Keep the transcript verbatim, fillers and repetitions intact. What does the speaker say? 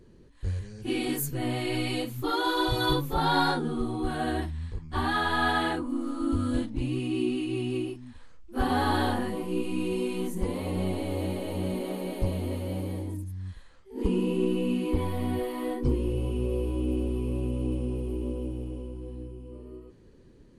His faithful follower I would be by his hands leadeth me.